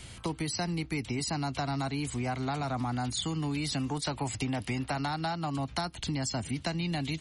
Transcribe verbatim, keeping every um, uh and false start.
Topesan'ny P D S an'Antananarivo Iarlala Ramanantsoa noho izy nirotsaka vidiana be ny tanàna nanao tatitry ny asa vitany nandritra